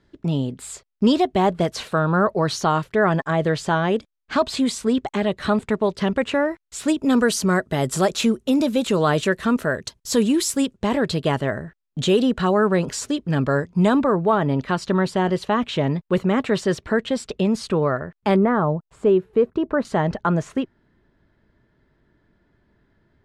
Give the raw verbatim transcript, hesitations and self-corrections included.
needs. Need a bed that's firmer or softer on either side? Helps you sleep at a comfortable temperature? Sleep Number Smart Beds let you individualize your comfort, so you sleep better together. J D Power ranks Sleep Number number one in customer satisfaction with mattresses purchased in-store. And now, save fifty percent on the Sleep